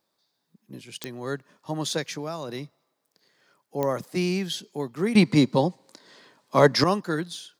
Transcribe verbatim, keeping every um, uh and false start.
an interesting word, homosexuality, or are thieves or greedy people, are drunkards,